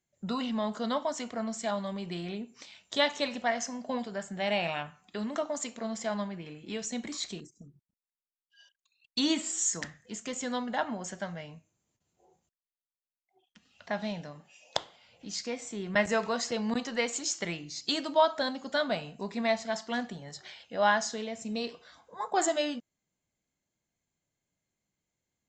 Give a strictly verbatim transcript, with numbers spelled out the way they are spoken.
do irmão, que eu não consigo pronunciar o nome dele, que é aquele que parece um conto da Cinderela. Eu nunca consigo pronunciar o nome dele e eu sempre esqueço. Isso! Esqueci o nome da moça também. Tá vendo? Esqueci, mas eu gostei muito desses três. E do botânico também, o que mexe com as plantinhas. Eu acho ele assim meio uma coisa meio